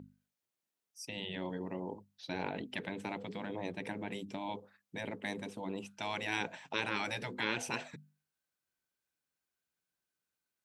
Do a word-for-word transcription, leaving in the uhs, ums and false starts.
Sí, obvio, bro. O sea, hay que pensar a futuro. Imagínate que Alvarito de repente sube una historia, Arao de tu casa.